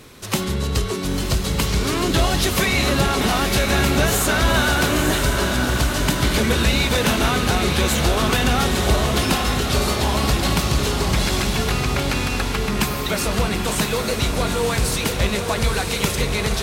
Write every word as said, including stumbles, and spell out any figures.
Don't you feel I'm hotter than the sun? Can believe it or not, I'm just warming up. Versos bonitos se lo dedico a lo M C. En español aquellos que quieren